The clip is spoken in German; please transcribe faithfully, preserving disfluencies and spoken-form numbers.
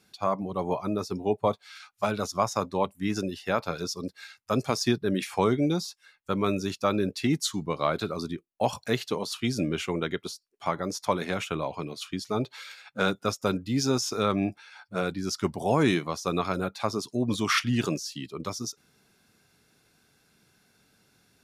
haben oder woanders im Ruhrpott, weil das Wasser dort wesentlich härter ist. Und dann passiert nämlich Folgendes, wenn man sich dann den Tee zubereitet, also die auch echte Ostfriesen-Mischung, da gibt es ein paar ganz tolle Hersteller auch in Ostfriesland, äh, dass dann dieses, ähm, äh, dieses Gebräu, was dann nach einer Tasse ist, oben so Schlieren zieht. Und das ist